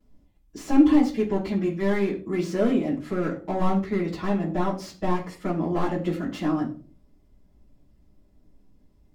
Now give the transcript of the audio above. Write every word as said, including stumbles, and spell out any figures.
sometimes people can be very resilient for a long period of time and bounce back from a lot of different challenge,